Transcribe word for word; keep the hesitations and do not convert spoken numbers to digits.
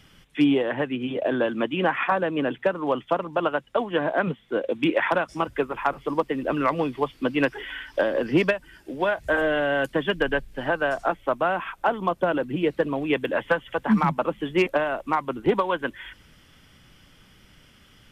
في هذه المدينة. حالة من الكر والفر بلغت أوجها أمس بإحراق مركز الحرس الوطني للأمن العمومي في وسط مدينة ذهيبة، وتجددت هذا الصباح. المطالب هي تنموية بالأساس، فتح معبر رأس معبر ذهيبة وزن